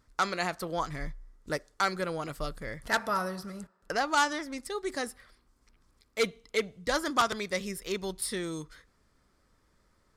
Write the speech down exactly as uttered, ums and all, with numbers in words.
I'm going to have to want her. Like, I'm going to want to fuck her. That bothers me. That bothers me, too, because it it doesn't bother me that he's able to